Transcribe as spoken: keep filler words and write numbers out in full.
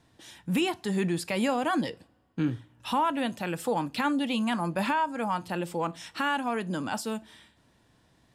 Vet du hur du ska göra nu? Mm. Har du en telefon? Kan du ringa någon? Behöver du ha en telefon? Här har du ett nummer. Alltså,